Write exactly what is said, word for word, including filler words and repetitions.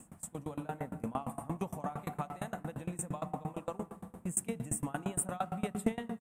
इसको जो अल्लाह ने दिमाग, हम जो खुराकें खाते हैं ना, मैं जल्दी से बात मुकम्मल करूं, इसके जिस्मानी असरात भी अच्छे हैं